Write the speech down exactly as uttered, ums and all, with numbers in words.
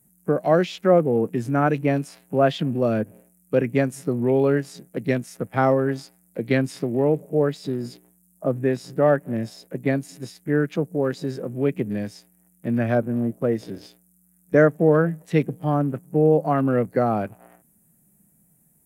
For our struggle is not against flesh and blood, but against the rulers, against the powers, against the world forces of this darkness, against the spiritual forces of wickedness in the heavenly places. Therefore, take upon the full armor of God,